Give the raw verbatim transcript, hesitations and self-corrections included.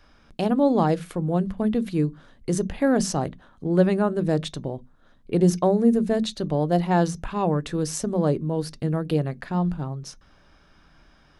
Animal life, from one point of view, is a parasite living on the vegetable. It is only the vegetable that has power to assimilate most inorganic compounds.